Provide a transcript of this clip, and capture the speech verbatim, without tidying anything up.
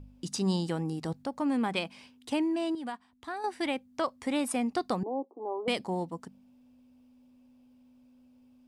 いちにーよんにドットコム まで、件名にはパンフレットプレゼントと明記の上ご応募ください。